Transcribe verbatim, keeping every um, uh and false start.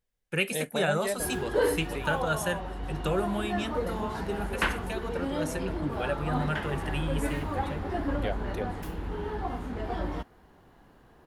Pero hay que ser Eh, bueno, cuidadoso, sí, pues, sí, pues trato de hacer en todos los movimientos de los ejercicios que hago, trato de hacerlos como igual apoyando más todo el tríceps, ¿cachai? ya, entiendo.